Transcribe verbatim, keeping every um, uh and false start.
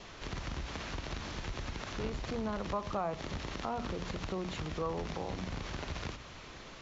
Кристина Орбакайте. Ах, эти тучи в голубом.